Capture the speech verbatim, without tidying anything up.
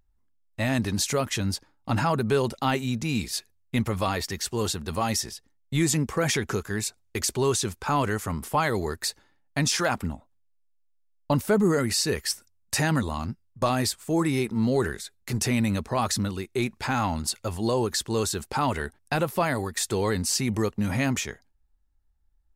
and instructions on how to build I E Ds, improvised explosive devices, using pressure cookers, explosive powder from fireworks, and shrapnel. On February sixth, Tamerlan buys forty-eight mortars containing approximately eight pounds of low-explosive powder at a fireworks store in Seabrook, New Hampshire.